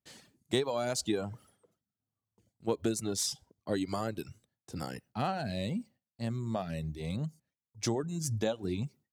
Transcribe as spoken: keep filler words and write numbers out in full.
Gabe, I'll ask you, what business are you minding tonight? I am minding Jordan's Deli